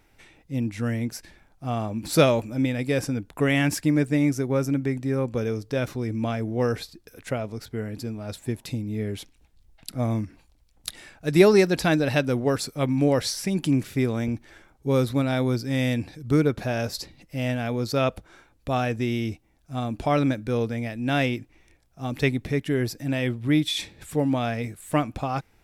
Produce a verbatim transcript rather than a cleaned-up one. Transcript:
in drinks. Um, so, I mean, I guess in the grand scheme of things, it wasn't a big deal, but it was definitely my worst travel experience in the last fifteen years. Um, the only other time that I had the worst, a more sinking feeling was when I was in Budapest and I was up by the um, Parliament building at night, um, taking pictures, and I reached for my front pocket